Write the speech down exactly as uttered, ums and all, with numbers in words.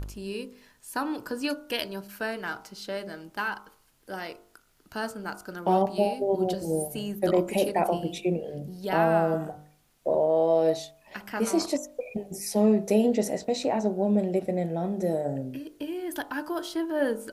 to you. Some, because you're getting your phone out to show them, that like person that's gonna rob oh, you will just seize so the they opportunity. Take that opportunity. Yeah. Oh my gosh. I cannot. This is just getting so dangerous, especially as a woman living in London. It is like I got shivers.